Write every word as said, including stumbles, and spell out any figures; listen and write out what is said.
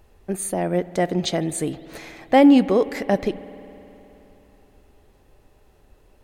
and Sarah DeVincenzi. Their new book, A Picture